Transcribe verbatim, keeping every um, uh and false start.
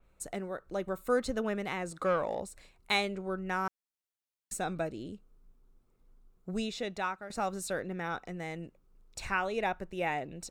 and we're like refer to the women as girls and we're not somebody, we should dock ourselves a certain amount and then tally it up at the end